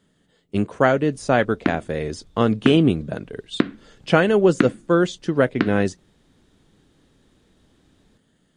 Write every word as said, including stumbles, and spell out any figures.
In crowded cybercafes, on gaming vendors, China was the first to recognize